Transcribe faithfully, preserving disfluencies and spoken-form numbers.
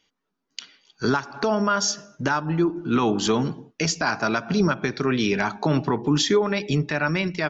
La Thomas W. Lawson è stata la prima petroliera con propulsione interamente a